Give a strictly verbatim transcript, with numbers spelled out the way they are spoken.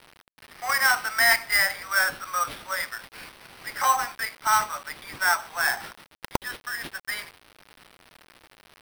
Point out the Mac Daddy who has the most flavor. We call him Big Papa, but he's not black. He just produced a baby.